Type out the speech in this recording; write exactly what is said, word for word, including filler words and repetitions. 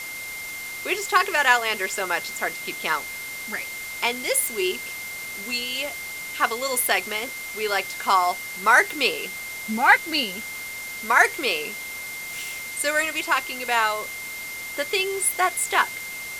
We just talked about Outlander so much, it's hard to keep count. Right. And this week, we have a little segment we like to call Mark Me. Mark Me. Mark Me. So we're going to be talking about the things that stuck.